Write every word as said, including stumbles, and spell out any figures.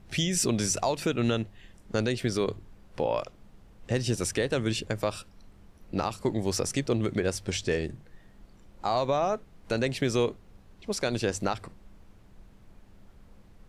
Piece und dieses Outfit und dann, dann denke ich mir so, boah, hätte ich jetzt das Geld, dann würde ich einfach nachgucken, wo es das gibt und würde mir das bestellen. Aber dann denke ich mir so, ich muss gar nicht erst nachgucken.